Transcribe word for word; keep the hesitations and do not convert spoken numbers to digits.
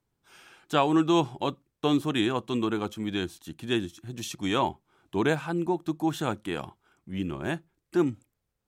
자, 오늘도 어떤 소리, 어떤 노래가 준비되어 있을지 기대해 주시고요. 노래 한 곡 듣고 시작할게요. 위너의 뜸.